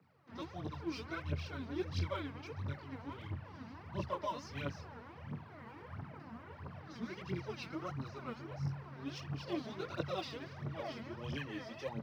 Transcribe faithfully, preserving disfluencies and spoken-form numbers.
до полного выжигания в шее. Я ночевали, мы что-то так и не поняли. Вот попала связь. Смотрите, телефончик обратно забрать у вас. Ну что, это, это ваше предложение, если